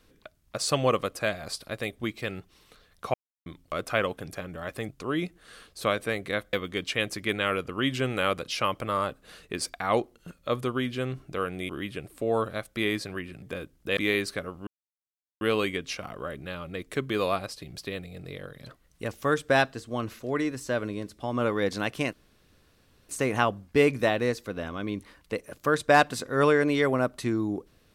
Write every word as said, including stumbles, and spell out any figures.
a somewhat of a test, I think we can call him a title contender. I think three. So I think F K have a good chance of getting out of the region now that Championat is out of the region. They're in the region four F B As and region that the F B A's got a really good shot right now, and they could be the last team standing in the area. Yeah, First Baptist won forty to seven against Palmetto Ridge, and I can't state how big that is for them. I mean, the First Baptist earlier in the year went up to